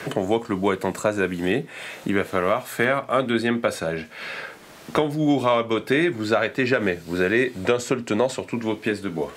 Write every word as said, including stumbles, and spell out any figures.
On voit que le bois étant très abîmé, il va falloir faire un deuxième passage. Quand vous rabotez, vous arrêtez jamais. Vous allez d'un seul tenant sur toutes vos pièces de bois.